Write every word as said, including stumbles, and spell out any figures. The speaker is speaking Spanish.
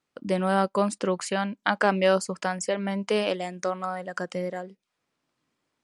de nueva construcción ha cambiado sustancialmente el entorno de la catedral.